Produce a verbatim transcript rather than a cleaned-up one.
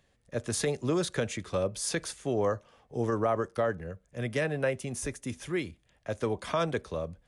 At the Saint Louis Country Club, six four over Robert Gardner, and again in nineteen sixty-three at the Wakanda Club,